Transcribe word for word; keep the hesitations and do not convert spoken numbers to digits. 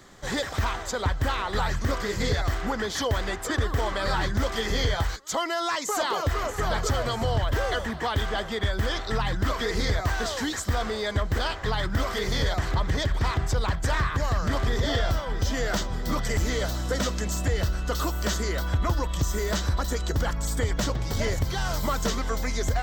Hip hop till I die, like look at here. Women showing they titty for me, like look at here. Turn the lights out, now turn them on. Everybody that get it lit, like look at here. The streets love me and I'm back, like look at here. I'm hip hop till I die, look at here. Yeah, look at here, they look and stare. The cook is here, no rookies here. I take you back to Stan Cookie, yeah. My delivery is